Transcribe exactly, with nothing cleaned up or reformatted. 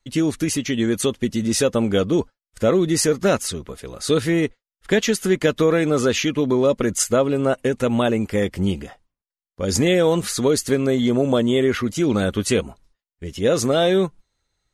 в тысяча девятьсот пятидесятом году вторую диссертацию по философии, в качестве которой на защиту была представлена эта маленькая книга. Позднее он в свойственной ему манере шутил на эту тему. «Ведь я знаю,